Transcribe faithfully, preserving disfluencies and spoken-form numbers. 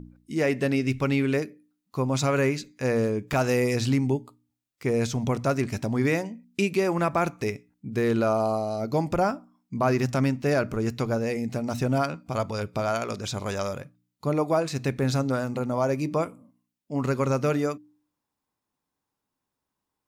Y ahí tenéis disponible, como sabréis, el K D Slimbook, que es un portátil que está muy bien y que una parte de la compra va directamente al proyecto K D Internacional para poder pagar a los desarrolladores. Con lo cual, si estáis pensando en renovar equipos, un recordatorio.